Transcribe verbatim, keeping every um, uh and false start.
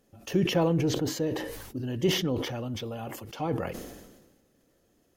Two challenges per set, with an additional challenge allowed for tie-break.